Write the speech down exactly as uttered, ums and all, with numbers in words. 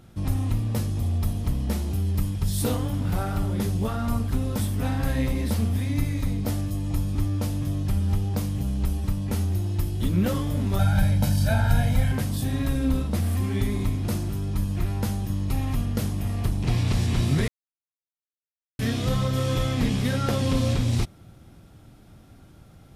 Somehow your wild goose flies and feet. You know my desire to be free. Maybe long ago